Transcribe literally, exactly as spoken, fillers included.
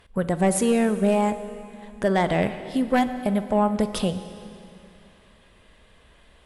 When the vizier read the letter, he went and informed the king.